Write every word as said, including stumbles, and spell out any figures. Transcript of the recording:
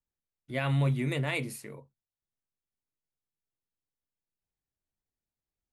いや、もう夢ないですよ。